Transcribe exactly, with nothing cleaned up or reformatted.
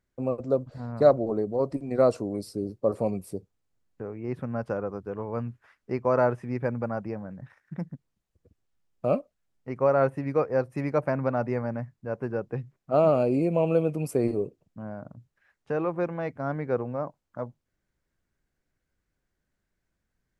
मतलब क्या हाँ, बोले, बहुत ही निराश हूँ इस परफॉर्मेंस से। तो यही सुनना चाह रहा था। चलो वन, एक और आरसीबी फैन बना दिया मैंने। हाँ एक और आरसीबी को आरसीबी का फैन बना दिया मैंने जाते जाते। हाँ, ये मामले में तुम सही हो। हाँ, चलो फिर मैं एक काम ही करूंगा अब।